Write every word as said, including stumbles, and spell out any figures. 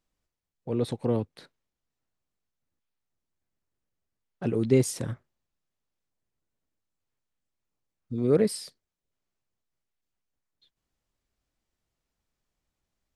ولا سقراط؟ الأوديسا. بيوريس.